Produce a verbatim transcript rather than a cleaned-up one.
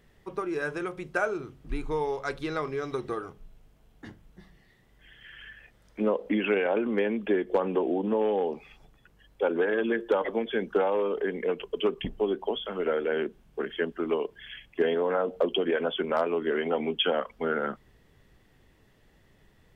Autoridades del hospital, dijo aquí en la Unión, doctor. No, y realmente cuando uno tal vez él estaba concentrado en otro, otro tipo de cosas, ¿verdad? Por ejemplo, lo, que venga una autoridad nacional o que venga mucha... Bueno,